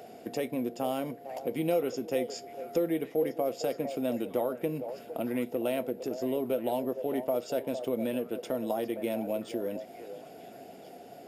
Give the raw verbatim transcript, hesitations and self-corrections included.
You're taking the time. If you notice, it takes thirty to forty-five seconds for them to darken. Underneath the lamp, it takes a little bit longer, forty-five seconds to a minute to turn light again once you're in.